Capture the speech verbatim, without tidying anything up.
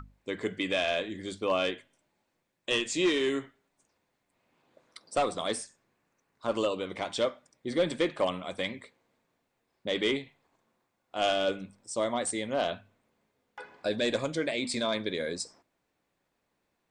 that could be there. You could just be like, it's you. So that was nice. Had a little bit of a catch-up. He's going to VidCon, I think. Maybe. Um, so I might see him there. I've made one hundred eighty-nine videos.